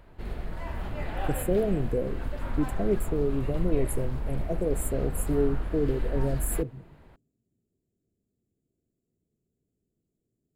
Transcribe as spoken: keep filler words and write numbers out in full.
The following day, retaliatory vandalism and other assaults were reported around Sydney.